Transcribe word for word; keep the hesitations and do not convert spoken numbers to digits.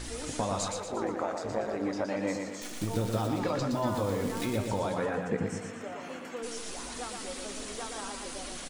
Palas Kurinkaaksi Helsingissä, niin, niin, niin tota, minkälaisen maan toi I F K-aika jätti?